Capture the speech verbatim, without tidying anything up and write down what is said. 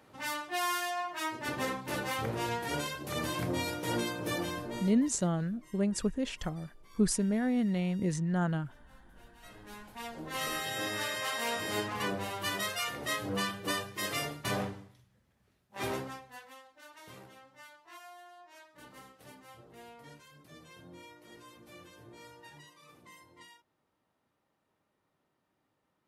Ninsun links with Ishtar, whose Sumerian name is Nana.